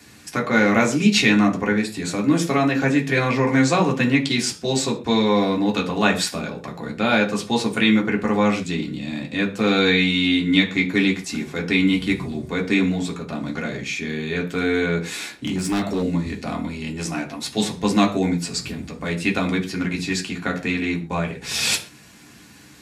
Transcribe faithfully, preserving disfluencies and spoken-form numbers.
Такое различие надо провести. С одной стороны, ходить в тренажерный зал — это некий способ, ну вот это лайфстайл такой, да, это способ времяпрепровождения, это и некий коллектив, это и некий клуб, это и музыка там играющая, это и знакомые там, и, я не знаю, там способ познакомиться с кем-то, пойти там выпить энергетических коктейлей в баре.